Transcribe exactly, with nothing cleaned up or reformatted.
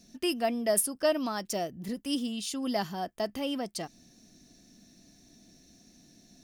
ಅತಿಗಂಡ ಸುಕರ್ಮಾ ಚ ಧೃತಿಃ ಶೂಲಃ ತಥೈವ ಚ।